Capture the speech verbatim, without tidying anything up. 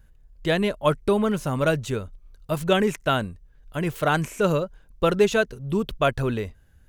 त्याने ऑट्टोमन साम्राज्य, अफगाणिस्तान आणि फ्रान्ससह परदेशात दूत पाठवले.